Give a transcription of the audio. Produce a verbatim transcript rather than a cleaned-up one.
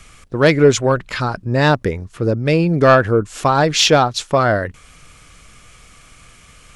The regulars weren't caught napping, for the main guard heard five shots fired.